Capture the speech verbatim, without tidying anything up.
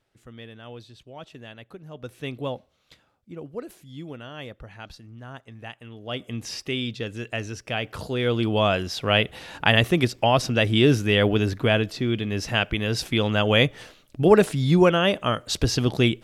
for a minute, and I was just watching that, and I couldn't help but think, well, you know, what if you and I are perhaps not in that enlightened stage as as this guy clearly was, right? And I think it's awesome that he is there with his gratitude and his happiness, feeling that way. But what if you and I aren't specifically